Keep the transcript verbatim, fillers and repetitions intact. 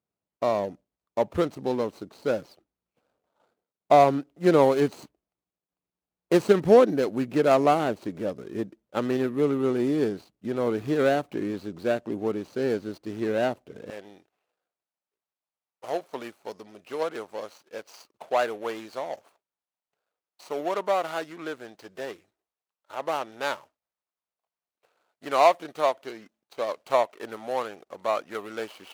um, a principle of success. Um, you know, it's it's important that we get our lives together. It, I mean, it really, really is. You know, the hereafter is exactly what it says. It's the hereafter, and hopefully for the majority of us, it's quite a ways off. So what about how you living today? How about now? You know, I often talk to talk, talk in the morning about your relationship